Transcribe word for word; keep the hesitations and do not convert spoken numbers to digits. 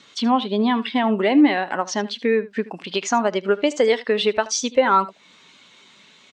Effectivement, j'ai gagné un prix à Angoulême. Alors, c'est un petit peu plus compliqué que ça, on va développer. C'est-à-dire que j'ai participé à un